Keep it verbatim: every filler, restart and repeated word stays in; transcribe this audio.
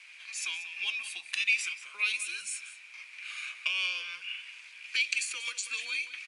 some wonderful goodies and prizes. Um, thank you so much, Louie.